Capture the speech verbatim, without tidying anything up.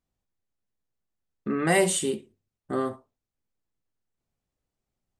ماشي. اه.